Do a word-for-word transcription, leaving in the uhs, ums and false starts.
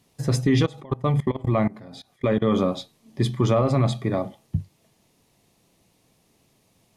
Aquestes tiges porten flors blanques, flairoses, disposades en espiral.